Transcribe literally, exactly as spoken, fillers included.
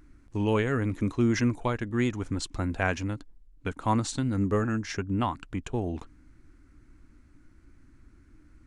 The lawyer, in conclusion, quite agreed with Miss Plantagenet that Conniston and Bernard should not be told.